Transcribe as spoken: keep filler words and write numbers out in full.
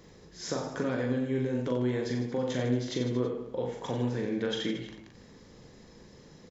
Sakra Avenue Lentor Way and Singapore Chinese Chamber of Commerce and Industry